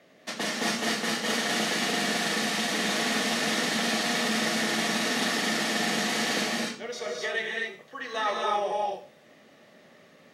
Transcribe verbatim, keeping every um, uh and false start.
Notice I'm getting a pretty loud roll.